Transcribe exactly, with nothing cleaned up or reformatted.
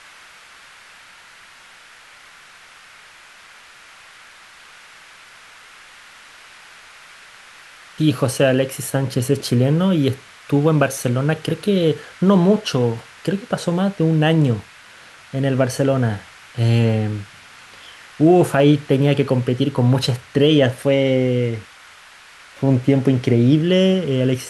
Y José Alexis Sánchez es chileno y estuvo en Barcelona, creo que no mucho, creo que pasó más de un año en el Barcelona. Em, Uf, ahí tenía que competir con muchas estrellas, fue, fue un tiempo increíble. eh, Alexis